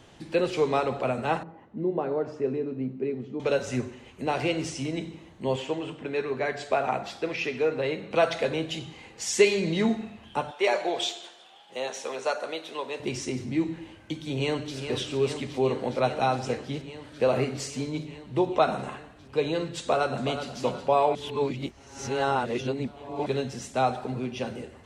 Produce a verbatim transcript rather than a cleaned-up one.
se transformaram o Paraná no maior celeiro de empregos do Brasil. E na Renecine, nós somos o primeiro lugar disparado. Estamos chegando aí praticamente cem mil até agosto. É, são exatamente noventa e seis mil e quinhentas pessoas que foram contratadas aqui pela Renecine do Paraná, ganhando disparadamente de São Paulo, Ceará, grandes estados como Rio de Janeiro.